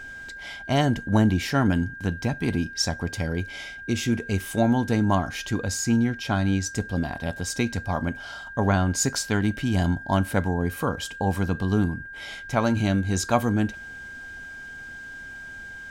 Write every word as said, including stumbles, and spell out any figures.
And Wendy Sherman, the deputy secretary, issued a formal démarche to a senior Chinese diplomat at the State Department around six thirty p.m. on February first over the balloon, telling him his government